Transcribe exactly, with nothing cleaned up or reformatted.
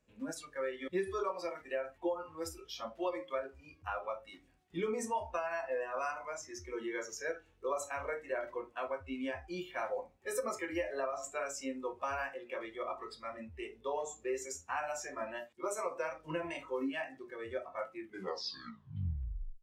en nuestro cabello y después lo vamos a retirar con nuestro shampoo habitual y agua tibia. Y lo mismo para la barba, si es que lo llegas a hacer, lo vas a retirar con agua tibia y jabón. Esta mascarilla la vas a estar haciendo para el cabello aproximadamente dos veces a la semana y vas a notar una mejoría en tu cabello a partir de la semana.